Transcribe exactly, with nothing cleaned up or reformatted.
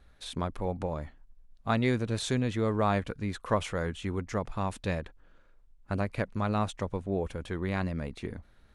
My poor boy, I knew that as soon as you arrived at these crossroads you would drop half dead, and I kept my last drop of water to reanimate you.